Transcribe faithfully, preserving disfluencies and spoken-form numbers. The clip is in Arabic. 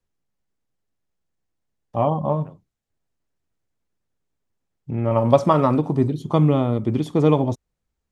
اه اه. انا عم بسمع ان عندكم بيدرسوا كام، بيدرسوا كذا لغه بس.